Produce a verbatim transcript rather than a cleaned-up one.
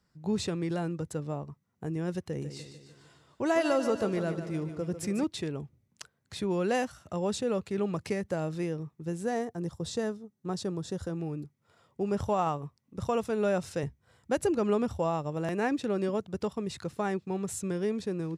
גוש המילן בצוואר. אני אוהב את האיש. אולי לא זאת המילה בדיוק, הרצינות שלו. כשהוא הולך, הראש שלו כאילו מכה את האוויר, וזה, אני חושב, מה שמושך אמון. הוא מכוער, בכל אופן לא יפה. בעצם גם לא מכוער, אבל העיניים שלו נראות בתוך המשקפיים כמו מסמרים